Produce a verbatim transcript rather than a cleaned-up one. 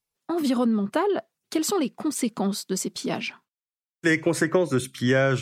environnementale, quelles sont les conséquences de ces pillages ? Les conséquences de ce pillage